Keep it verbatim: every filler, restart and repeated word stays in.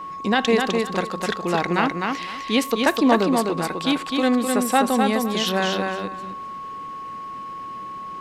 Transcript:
Inaczej, Inaczej jest to gospodarka cyrkularna. Jest to jest taki to model taki gospodarki, w którym, w którym zasadą, zasadą jest, że